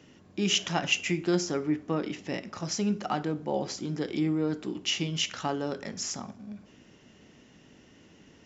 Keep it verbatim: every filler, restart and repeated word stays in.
each touch triggers a ripple effect causing the other balls in the area to change colour and sound